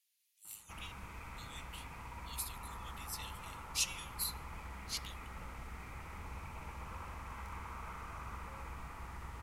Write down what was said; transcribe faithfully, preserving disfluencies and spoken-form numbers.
Aus der Comedy-Serie Cheers stammt.